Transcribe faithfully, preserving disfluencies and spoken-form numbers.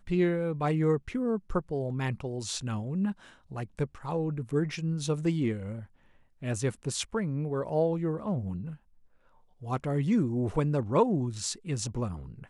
by your pure purple mantles known, like the proud virgins of the year, as if the spring were all your own. What are you when the rose is blown?